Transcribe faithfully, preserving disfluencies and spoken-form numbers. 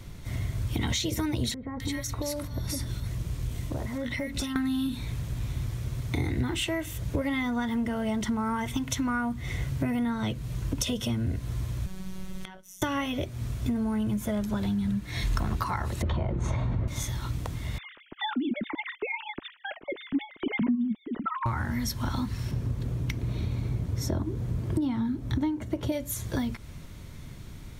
You know, she's the one that usually drives me to school. So let her, her take me. And I'm not sure if we're gonna let him go again tomorrow. I think tomorrow we're gonna like take him outside in the morning instead of letting him go in the car with the kids. So car as well. So yeah, I think the kids like